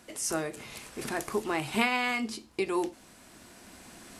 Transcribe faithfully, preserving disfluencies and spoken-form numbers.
So if I put my hand, it'll